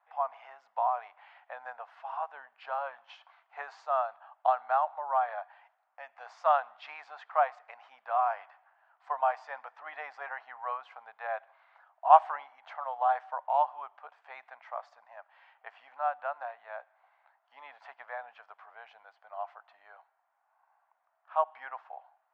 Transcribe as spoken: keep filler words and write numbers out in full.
upon his body. And then the Father judged his Son on Mount Moriah, and the Son, Jesus Christ, and he died for my sin. But three days later he rose from the dead, offering eternal life for all who would put faith and trust in him. If you've not done that yet, you need to take advantage of the provision that's been offered to you. How beautiful